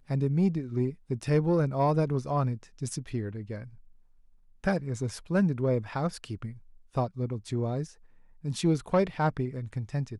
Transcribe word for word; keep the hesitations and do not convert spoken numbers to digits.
and immediately the table and all that was on it disappeared again. "That is a splendid way of housekeeping," thought Little Two Eyes, and she was quite happy and contented.